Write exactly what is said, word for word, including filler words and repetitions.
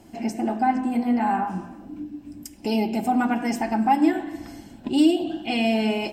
que este local tiene la que, que forma parte de esta campaña y eh,